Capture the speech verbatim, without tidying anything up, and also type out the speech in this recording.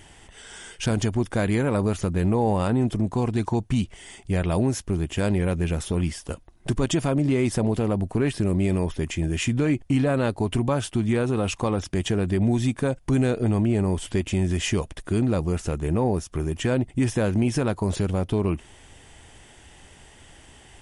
Și-a început cariera la vârsta de nouă ani într-un cor de copii, iar la unsprezece ani era deja solistă. După ce familia ei s-a mutat la București în o mie nouă sute cincizeci și doi, Ileana Cotrubaș studiază la Școala Specială de Muzică până în o mie nouă sute cincizeci și opt, când, la vârsta de nouăsprezece ani, este admisă la Conservatorul